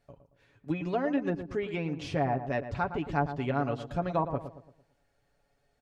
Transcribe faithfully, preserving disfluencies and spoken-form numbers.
We learned in this pregame chat that Tati Castellanos, coming off of